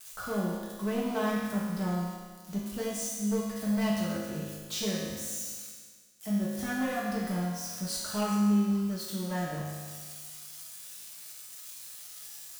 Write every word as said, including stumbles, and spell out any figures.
Cold, grey light of dawn, the place looked unutterably cheerless, and the thunder of the guns was causing the windows to rattle.